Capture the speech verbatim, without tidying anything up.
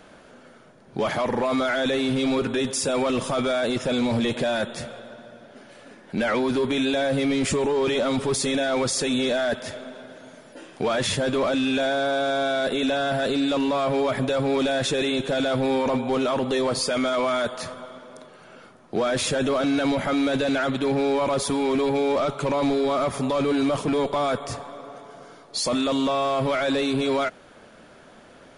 وحرم عليهم الرجس والخبائث المهلكات. نعوذ بالله من شرور أنفسنا والسيئات، وأشهد أن لا إله إلا الله وحده لا شريك له رب الأرض والسماوات، وأشهد أن محمدًا عبده ورسوله أكرم وأفضل المخلوقات، صلى الله عليه وعلى